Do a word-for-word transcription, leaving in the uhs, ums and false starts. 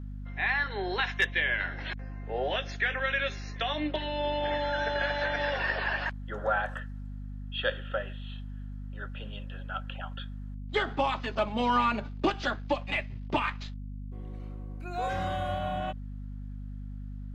and left it there. Let's get ready to stumble. You're whack. Shut your face. Your opinion does not count. Your boss is a moron. Put your foot in his butt.